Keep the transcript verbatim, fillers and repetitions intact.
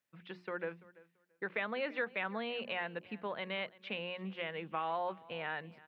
just sort of your family is your family, and the people in it change and evolve, and